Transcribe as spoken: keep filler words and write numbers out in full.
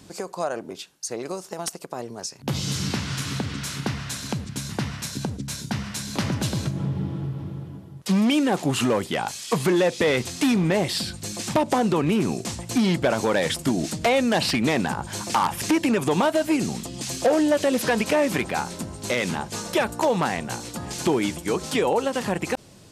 και ο Coral Beach. Σε λίγο θα είμαστε και πάλι μαζί. Μην ακούς λόγια. Βλέπε τιμές. Παπαντονίου. Οι υπεραγορές του ένα συν ένα αυτή την εβδομάδα δίνουν όλα τα λευκαντικά ευρικά. Ένα και ακόμα ένα. Το ίδιο και όλα τα χαρτικά.